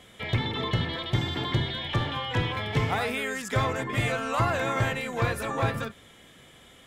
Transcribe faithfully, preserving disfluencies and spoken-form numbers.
I hear he's gonna be a lawyer and he wears a white